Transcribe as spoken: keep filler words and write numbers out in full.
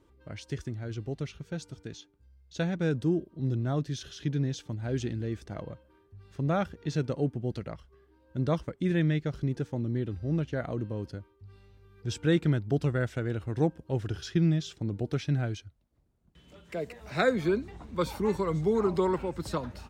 waar Stichting Huize Botters gevestigd is. Zij hebben het doel om de nautische geschiedenis van Huizen in leven te houden. Vandaag is het de Open Botterdag, een dag waar iedereen mee kan genieten van de meer dan honderd jaar oude boten. We spreken met botterwerfvrijwilliger Rob over de geschiedenis van de botters in Huizen. Kijk, Huizen was vroeger een boerendorp op het zand.